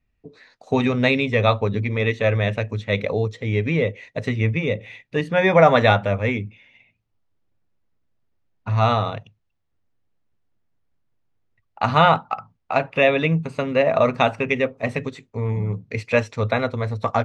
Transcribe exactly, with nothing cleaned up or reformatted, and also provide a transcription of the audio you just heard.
खोजो, नई नई जगह खोजो कि मेरे शहर में ऐसा कुछ है क्या, ओ अच्छा ये भी है, अच्छा ये भी है। तो इसमें भी बड़ा मजा आता है भाई। हाँ हाँ, ट्रैवलिंग पसंद है, और खास करके जब ऐसे कुछ स्ट्रेस्ड होता है ना, तो मैं सोचता हूँ